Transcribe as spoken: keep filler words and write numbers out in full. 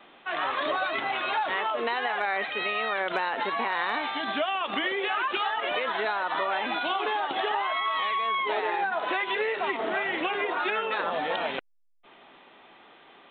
That's another varsity we're about to pass. Good job, B. Good job, boy. Slow down, John. There goes Brad. Take it easy. What do you do? No.